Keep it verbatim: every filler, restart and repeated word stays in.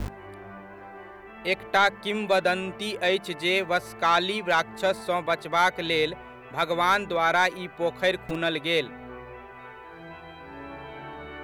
एकटा किंवदंती अछि जे वशकाली राक्षससँ बचबाक लेल भगवान द्वारा ई पोखरि खुनल गेल।